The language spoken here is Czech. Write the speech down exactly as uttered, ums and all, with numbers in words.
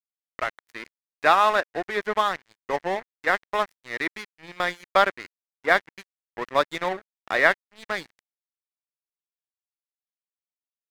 praxi, dále ověřování toho, jak vlastně ryby vnímají barvy, jak vidí pod hladinou a jak vnímají